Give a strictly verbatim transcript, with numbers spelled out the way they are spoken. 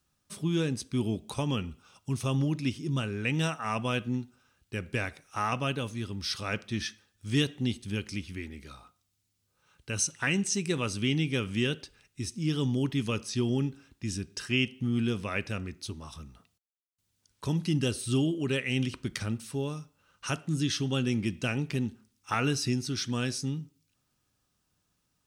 früher ins Büro kommen und vermutlich immer länger arbeiten, der Berg Arbeit auf ihrem Schreibtisch wird nicht wirklich weniger. Das Einzige, was weniger wird, ist ihre Motivation, diese Tretmühle weiter mitzumachen. Kommt Ihnen das so oder ähnlich bekannt vor? Hatten Sie schon mal den Gedanken, alles hinzuschmeißen?